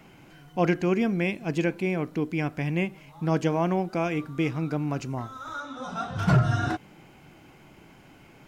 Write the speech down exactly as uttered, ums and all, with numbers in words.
Auditorium में अजरकें और टोपियां पहने नौजवानों का एक बेहंगम मजमा।